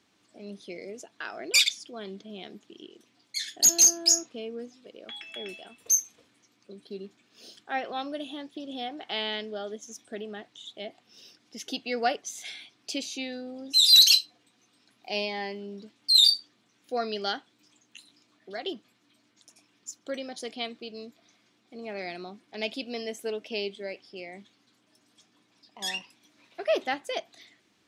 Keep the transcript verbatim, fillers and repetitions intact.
And here's our next one to hand feed. Uh, okay, where's the video? There we go. Little cutie. Alright, well, I'm going to hand feed him, and, well, this is pretty much it. Just keep your wipes, tissues, and formula ready. It's pretty much like hand feeding any other animal. And I keep him in this little cage right here. Uh, okay, that's it.